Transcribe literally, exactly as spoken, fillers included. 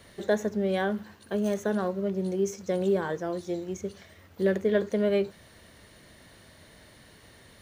लगता सच में यार कहीं ऐसा ना हो कि मैं ज़िंदगी से जंग ही हार जाऊँ। ज़िंदगी से लड़ते लड़ते मैं कहीं